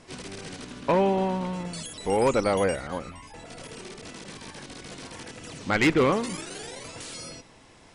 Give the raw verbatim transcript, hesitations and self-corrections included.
Oh, puta la weá, weón. Malito, ¿eh?